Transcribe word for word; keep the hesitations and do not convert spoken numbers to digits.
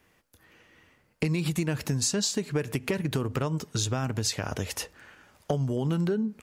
In negentien achtenzestig werd de kerk door brand zwaar beschadigd. Omwonenden,